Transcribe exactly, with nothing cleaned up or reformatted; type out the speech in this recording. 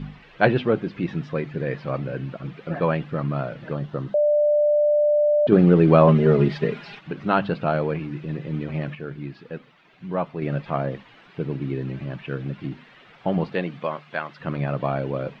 I just wrote this piece in Slate today, so I'm I'm, I'm going from uh, going from doing really well in the early states. But it's not just Iowa. He, in, in New Hampshire, he's at roughly in a tie for the lead in New Hampshire. And if he almost any bounce coming out of Iowa